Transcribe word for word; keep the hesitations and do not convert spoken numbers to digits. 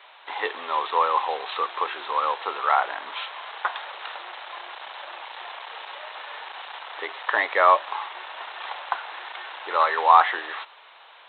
hitting those oil holes so it pushes oil to the rod ends. Take your crank out, get all your washers, your